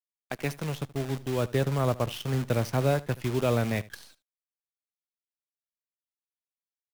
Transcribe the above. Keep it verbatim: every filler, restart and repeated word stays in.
Aquesta no s'ha pogut dur a terme a la persona interessada que figura a l'annex.